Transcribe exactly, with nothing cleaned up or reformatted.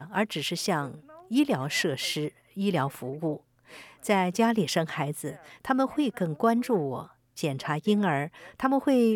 而只是像医疗设施、医疗服务。在家里生孩子，他们会更关注我；检查婴儿，他们会